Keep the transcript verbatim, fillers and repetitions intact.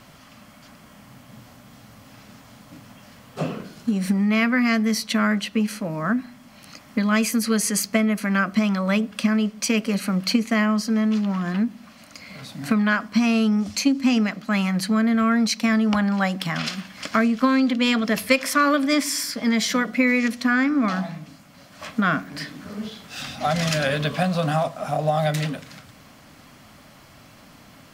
You've never had this charge before. Your license was suspended for not paying a Lake County ticket from two thousand one, yes, from not paying two payment plans, one in Orange County, one in Lake County. Are you going to be able to fix all of this in a short period of time or not? I mean, it depends on how, how long. I mean,